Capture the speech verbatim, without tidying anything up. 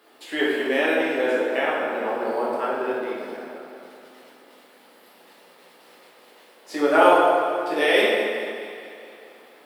History of humanity has it happened, and only one time did it need to happen. See, without today,